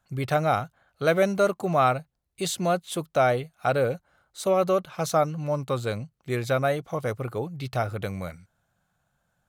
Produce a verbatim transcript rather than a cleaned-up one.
बिथाङा लवेंदर कुमार, इस्मत चुगताई आरो सआदत हासान मंट'जों लिरजानाय फावथायफोरखौ दिथा होदोंमोन।